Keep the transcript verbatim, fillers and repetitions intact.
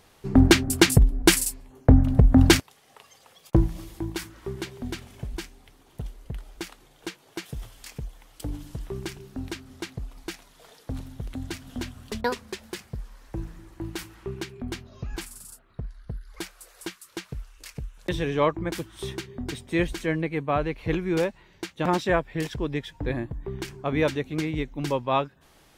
No. इस resort में कुछ स्टेयर्स चढ़ने के बाद एक हिल व्यू है जहाँ से आप हिल्स को देख सकते हैं। अभी आप देखेंगे ये कुंभा बाग